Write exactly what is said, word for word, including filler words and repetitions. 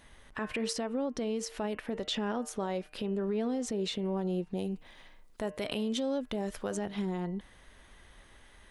After several days' fight for the child's life came the realization one evening that the angel of death was at hand.